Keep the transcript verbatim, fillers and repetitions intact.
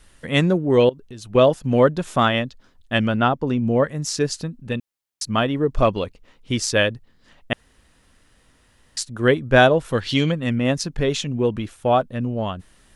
In the world is wealth more defiant and monopoly more insistent than its mighty republic, he said. And the next great battle for human emancipation will be fought and won.